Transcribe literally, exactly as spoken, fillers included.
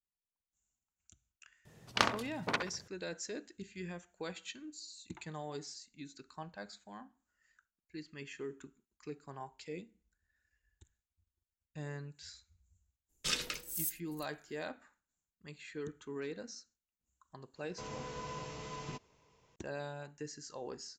Oh yeah, basically that's it. If you have questions, you can always use the contacts form. Please make sure to click on OK. And if you like the app, make sure to rate us on the Play Store. Uh, this is always